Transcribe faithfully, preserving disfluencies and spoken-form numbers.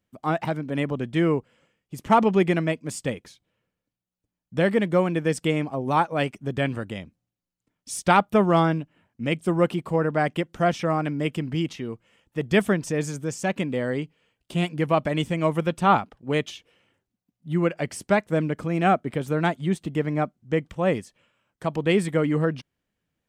haven't been able to do, he's probably going to make mistakes. They're going to go into this game a lot like the Denver game. Stop the run, make the rookie quarterback get pressure on him, make him beat you. The difference is, is the secondary can't give up anything over the top, which you would expect them to clean up because they're not used to giving up big plays. A couple days ago, you heard